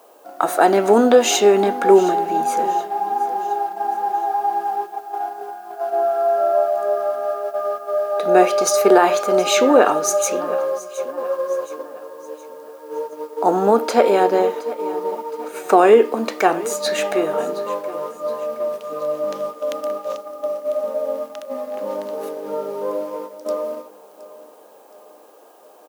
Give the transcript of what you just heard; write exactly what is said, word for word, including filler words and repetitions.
auf eine wunderschöne Blumenwiese. Du möchtest vielleicht deine Schuhe ausziehen, um Mutter Erde voll und ganz zu spüren.